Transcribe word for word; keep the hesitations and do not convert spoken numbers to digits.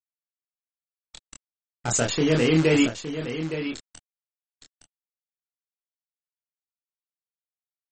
hasashen yanayin dare